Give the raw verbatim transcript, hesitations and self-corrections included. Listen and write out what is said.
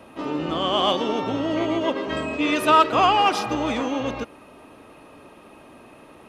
На лугу и за каждую